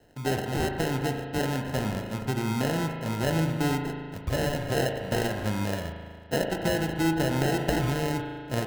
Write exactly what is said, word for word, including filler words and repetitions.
There's more things this spring and summer, including men's and women's boots, a pair, hat, bags, and more. Episode of Boots and Mason Home